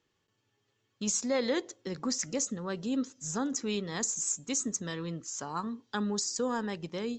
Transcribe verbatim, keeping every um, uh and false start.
Yeslal-d deg useggas n wagim d tẓa n twinas d seddis n tmerwin d tesεa amussu amagday